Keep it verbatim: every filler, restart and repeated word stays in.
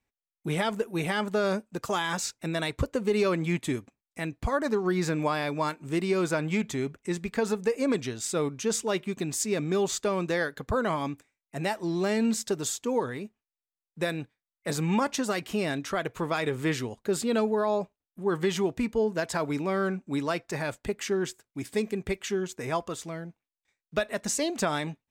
we have the, we have the, the class, and then I put the video in YouTube. And part of the reason why I want videos on YouTube is because of the images. So just like you can see a millstone there at Capernaum, and that lends to the story, then as much as I can, try to provide a visual. Because, you know, we're all, we're visual people. That's how we learn. We like to have pictures. We think in pictures. They help us learn. But at the same time,